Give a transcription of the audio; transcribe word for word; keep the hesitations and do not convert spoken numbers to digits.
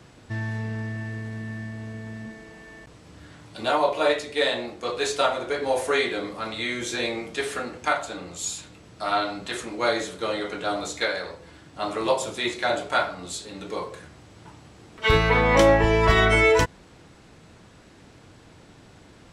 And now I'll play it again, but this time with a bit more freedom and using different patterns and different ways of going up and down the scale. And there are lots of these kinds of patterns in the book.